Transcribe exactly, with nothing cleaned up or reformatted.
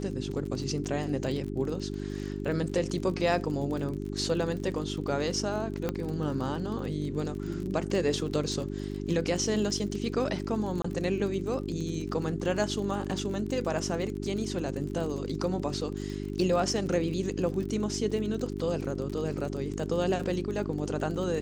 de su cuerpo, así sin entrar en detalles burdos. Realmente el tipo queda como, bueno, solamente con su cabeza, creo que una mano y, bueno, parte de su torso. Y lo que hacen los científicos es como mantenerlo vivo y como entrar a su, ma- a su mente para saber quién hizo el atentado y cómo pasó. Y lo hacen revivir los últimos siete minutos todo el rato, todo el rato. Y está toda la película como tratando de